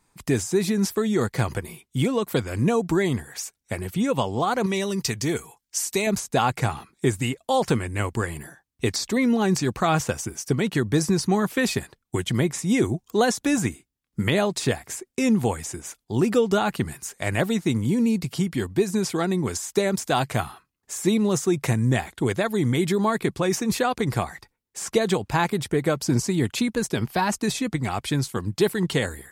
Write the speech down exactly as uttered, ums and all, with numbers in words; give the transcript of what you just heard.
Decisions for your company. You look for the no-brainers. And if you have a lot of mailing to do, Stamps dot com is the ultimate no-brainer. It streamlines your processes to make your business more efficient, which makes you less busy. Mail checks, invoices, legal documents, and everything you need to keep your business running with Stamps dot com. Seamlessly connect with every major marketplace and shopping cart. Schedule package pickups and see your cheapest and fastest shipping options from different carriers.